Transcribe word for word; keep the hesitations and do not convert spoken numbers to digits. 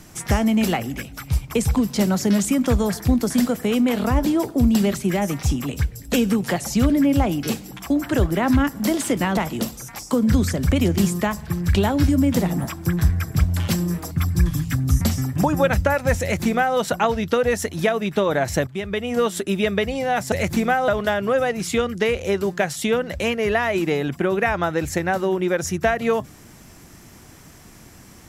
Están en el aire. Escúchanos en el ciento dos punto cinco F M Radio Universidad de Chile. Educación en el aire, un programa del Senadario. Conduce el periodista Claudio Medrano. Muy buenas tardes, estimados auditores y auditoras. Bienvenidos y bienvenidas, estimados, a una nueva edición de Educación en el Aire, el programa del Senado Universitario.